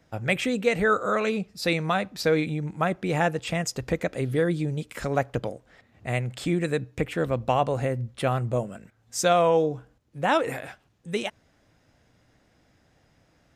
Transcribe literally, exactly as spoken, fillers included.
Uh, make sure you get here early so you might so you might be had the chance to pick up a very unique collectible. And cue to the picture of a bobblehead John Bowman. So that the